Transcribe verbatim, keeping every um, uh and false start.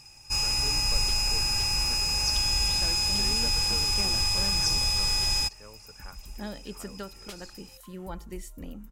Uh, it's a dot product if you want this name.